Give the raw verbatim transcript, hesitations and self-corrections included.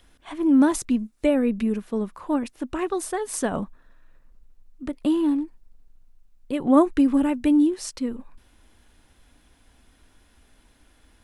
Heaven must be very beautiful, of course. The Bible says so. But, Anne, it won't be what I've been used to.